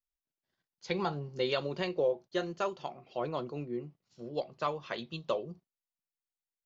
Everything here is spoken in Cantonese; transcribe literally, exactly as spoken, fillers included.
請問你有無聽過印洲塘海岸公園？虎王洲喺邊度？